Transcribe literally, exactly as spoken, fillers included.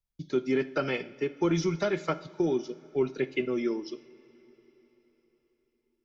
direttamente può risultare faticoso oltre che noioso.